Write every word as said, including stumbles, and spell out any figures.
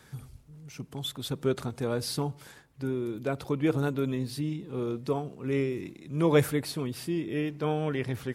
Je pense que ça peut être intéressant de, d'introduire l'Indonésie euh, dans les, nos réflexions ici et dans les réflexions